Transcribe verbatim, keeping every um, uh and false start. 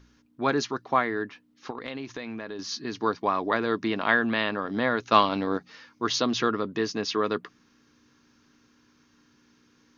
what is required for anything that is, is worthwhile, whether it be an Ironman or a marathon or, or some sort of a business or other